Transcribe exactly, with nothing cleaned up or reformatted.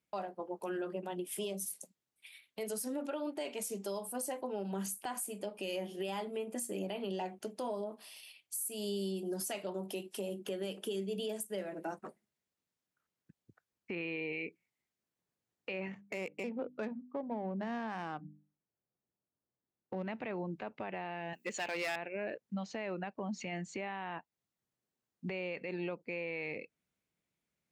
ahora, como con lo que manifiesto. Entonces me pregunté que si todo fuese como más tácito, que realmente se diera en el acto todo, si, no sé, como que, que, que de- ¿qué dirías de verdad? Sí, es, eh, es, es como una, una pregunta para desarrollar, no sé, una conciencia de, de lo que